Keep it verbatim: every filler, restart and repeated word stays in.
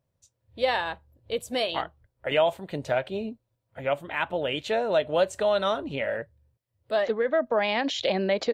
Yeah, it's Maine. Are, are y'all from Kentucky? Are y'all from Appalachia? Like, what's going on here? But the river branched, and they took